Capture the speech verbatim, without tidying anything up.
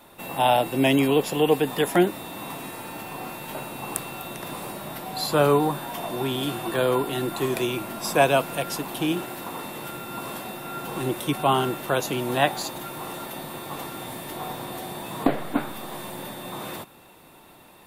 Uh, the menu looks a little bit different. So we go into the setup exit key and keep on pressing next.